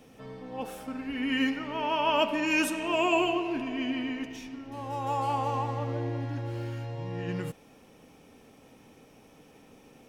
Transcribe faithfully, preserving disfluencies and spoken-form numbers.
Offering up his only child in